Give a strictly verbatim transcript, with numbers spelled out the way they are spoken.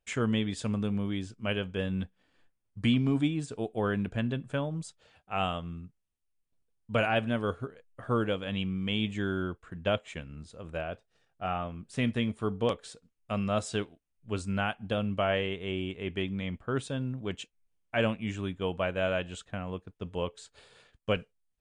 sure maybe some of the movies might have been B movies or, or independent films. Um, but I've never he- heard of any major productions of that. Um, same thing for books, unless it was not done by a, a big name person, which I don't usually go by that. I just kind of look at the books. But